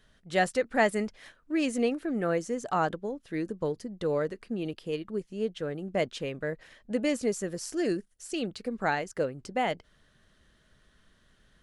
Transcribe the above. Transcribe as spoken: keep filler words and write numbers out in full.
Just at present, reasoning from noises audible through the bolted door that communicated with the adjoining bedchamber, the business of a sleuth seemed to comprise going to bed.